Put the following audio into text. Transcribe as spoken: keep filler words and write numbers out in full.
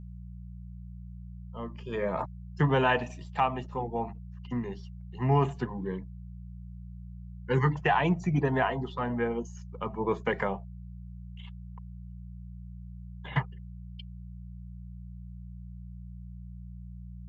Okay, ja. Tut mir leid, ich, ich kam nicht drum rum. Es ging nicht. Ich musste googeln. Weil wirklich der einzige, der mir eingefallen wäre, ist äh, Boris Becker.